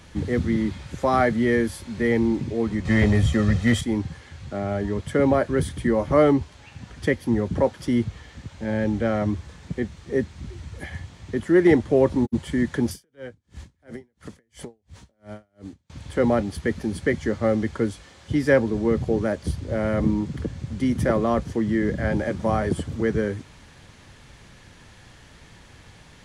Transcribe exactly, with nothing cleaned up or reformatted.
Every five years, then all you're doing is you're reducing uh, your termite risk to your home, protecting your property, and um, it, it it's really important to consider having a professional um, termite inspector inspect your home, because he's able to work all that um, detail out for you and advise whether